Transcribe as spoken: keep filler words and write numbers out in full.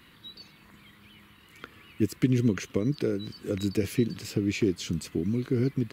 Jetzt bin ich mal gespannt, also der Film, das habe ich jetzt schon zweimal gehört, mit